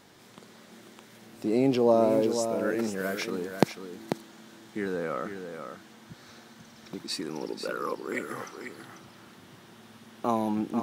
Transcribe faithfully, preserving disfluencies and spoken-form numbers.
The angel eyes, the angel eyes that are in here, actually, here, actually. Here they are. Here they are. You can see them a little better over here. Over here. Um.